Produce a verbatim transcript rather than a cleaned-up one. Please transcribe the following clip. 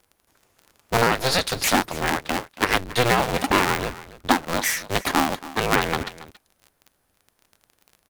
When I visited South America, I had dinner with Mary, Douglas, Nicole, and Raymond.